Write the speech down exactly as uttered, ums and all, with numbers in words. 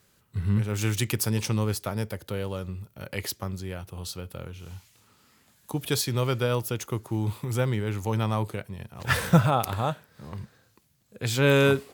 Mm-hmm. Že vždy, keď sa niečo nové stane, tak to je len expanzia toho sveta. Že kúpte si nové DLCčko ku Zemi, vieš, Vojna na Ukrajine. Ale... Aha, aha. No. Že